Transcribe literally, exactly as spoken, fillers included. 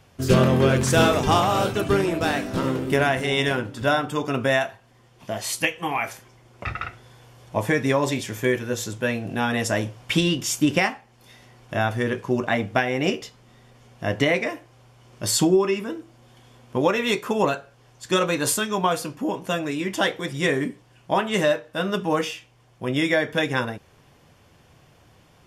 Gonna work so hard to bring him back home. G'day, how you doing? Today I'm talking about the stick knife. I've heard the Aussies refer to this as being known as a peg sticker. Uh, I've heard it called a bayonet, a dagger, a sword even. But whatever you call it, it's got to be the single most important thing that you take with you on your hip in the bush when you go pig hunting.